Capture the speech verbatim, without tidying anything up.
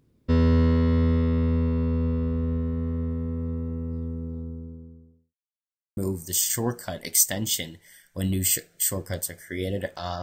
Remove the shortcut extension when new sh shortcuts are created. Uh,